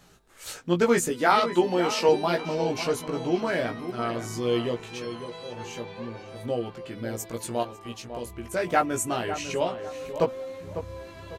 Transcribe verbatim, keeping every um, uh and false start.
Ну, дивися, я Дивися, думаю, я що Майк Мелоун щось придумає а, з Йокічем, того, щоб ну, знову-таки не спрацювало двічі поспіль. Це я не знаю, що. Тобто